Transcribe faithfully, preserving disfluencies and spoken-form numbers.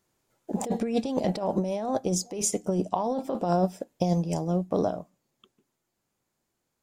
The breeding adult male is basically olive above and yellow below.